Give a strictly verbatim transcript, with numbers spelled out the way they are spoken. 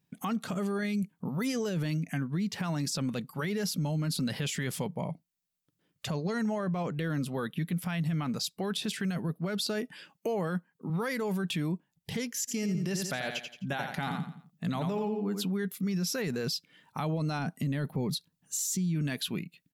uncovering, reliving, and retelling some of the greatest moments in the history of football. To learn more about Darren's work, you can find him on the Sports History Network website or right over to pigskin dispatch dot com. And although it's weird for me to say this, I will not, in air quotes, see you next week.